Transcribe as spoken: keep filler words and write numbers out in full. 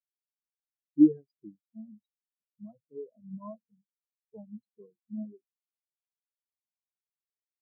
He has two sons, Michael and Martin, from his first marriage.